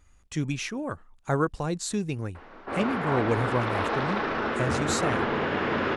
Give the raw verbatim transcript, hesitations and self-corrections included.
"To be sure," I replied soothingly. "Any girl would have run after me, as you say."